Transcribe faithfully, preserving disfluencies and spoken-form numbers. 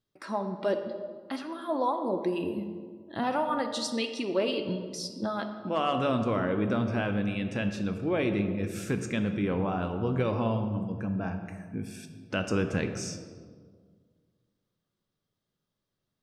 Calm, but I don't know how long we'll be. I don't want to just make you wait and not... Well, don't worry. We don't have any intention of waiting if it's going to be a while. We'll go home and we'll come back if that's what it takes.